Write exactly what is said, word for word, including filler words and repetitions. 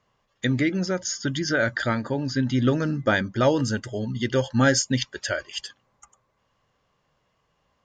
Im Gegensatz zu dieser Erkrankung sind die Lungen beim Blauen-Syndrom jedoch meist nicht beteiligt.